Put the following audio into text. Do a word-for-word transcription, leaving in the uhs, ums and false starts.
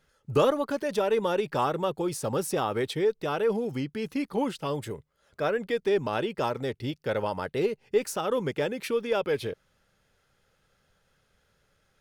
દર વખતે જ્યારે મારી કારમાં કોઈ સમસ્યા આવે છે, ત્યારે હું વી.પી.થી ખુશ થાઉં છું, કારણ કે તે મારી કારને ઠીક કરવા માટે એક સારો મિકેનિક શોધી આપે છે.